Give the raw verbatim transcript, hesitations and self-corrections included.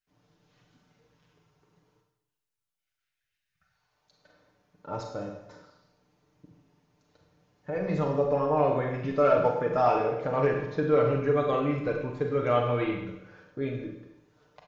Aspetta. E mi sono dato una mano con i vincitori della Coppa Italia, perché alla fine tutti e due hanno giocato all'Inter, tutti e due che l'hanno vinto. Quindi